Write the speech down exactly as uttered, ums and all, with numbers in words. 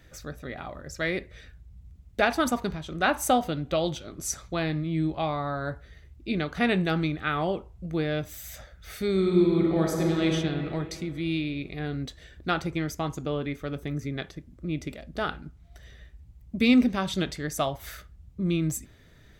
for three hours, right? That's not self-compassion. That's self-indulgence when you are, you know, kind of numbing out with food or stimulation or T V and not taking responsibility for the things you need to, need to get done. Being compassionate to yourself means